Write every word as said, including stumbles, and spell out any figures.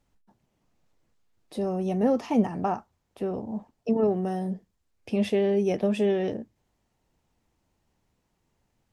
就也没有太难吧。就因为我们平时也都是